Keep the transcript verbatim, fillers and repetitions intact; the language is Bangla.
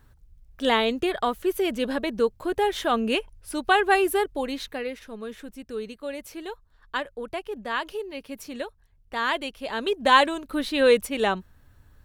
ক্লায়েন্টের অফিসে যেভাবে দক্ষতার সঙ্গে সুপারভাইজার পরিষ্কারের সময়সূচী তৈরি করেছিল আর ওটাকে দাগহীন রেখেছিল তা দেখে আমি দারুণ খুশি হয়েছিলাম।